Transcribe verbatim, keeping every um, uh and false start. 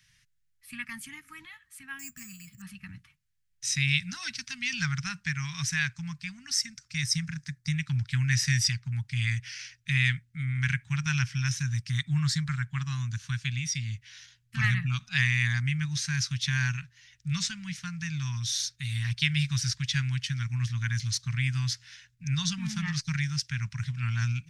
Si la canción es buena, se va a mi playlist, básicamente. Sí, no, yo también, la verdad, pero, o sea, como que uno siento que siempre te, tiene como que una esencia, como que eh, me recuerda la frase de que uno siempre recuerda donde fue feliz y, por claro. ejemplo, eh, a mí me gusta escuchar, no soy muy fan de los, eh, aquí en México se escucha mucho en algunos lugares los corridos, no soy muy fan yeah. de los corridos, pero, por ejemplo, la,